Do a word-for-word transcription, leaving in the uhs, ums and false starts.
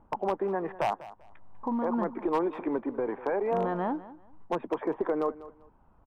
Ακόμα είναι ανοιχτά. Έχουμε, έχουμε ναι. επικοινωνήσει και με την περιφέρεια. Ναι, ναι. Μας υποσχεθήκαν ότι